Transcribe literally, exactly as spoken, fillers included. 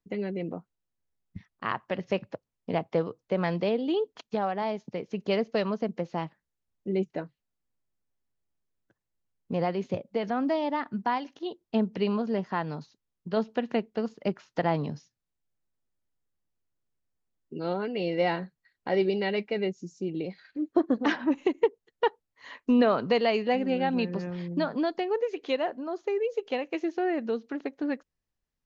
Tengo tiempo. Ah, perfecto. Mira, te, te mandé el link y ahora, este, si quieres, podemos empezar. Listo. Mira, dice, ¿de dónde era Valky en Primos Lejanos? Dos perfectos extraños. No, ni idea. Adivinaré que de Sicilia. No, de la isla griega Mipos. No, no tengo ni siquiera, no sé ni siquiera qué es eso de dos perfectos extraños.